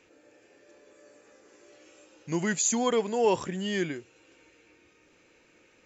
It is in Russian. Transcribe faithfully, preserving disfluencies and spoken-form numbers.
но вы все равно охренели